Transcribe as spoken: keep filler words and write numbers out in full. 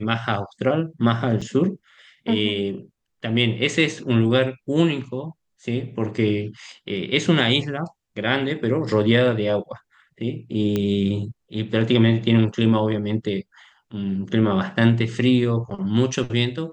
más austral, más al sur. Ujú. Eh, También ese es un lugar único, ¿sí? Porque eh, es una isla grande, pero rodeada de agua, ¿sí? Y, y prácticamente tiene un clima, obviamente, un clima bastante frío, con mucho viento,